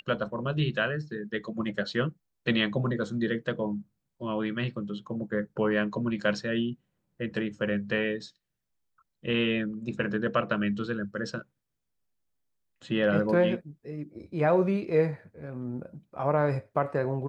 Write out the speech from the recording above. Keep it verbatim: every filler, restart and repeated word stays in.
plataformas digitales de, de comunicación, tenían comunicación directa con, con Audi México, entonces como que podían comunicarse ahí entre diferentes, eh, diferentes departamentos de la empresa. Sí, era algo Esto es, bien. y y Audi es, em, ahora es parte de algún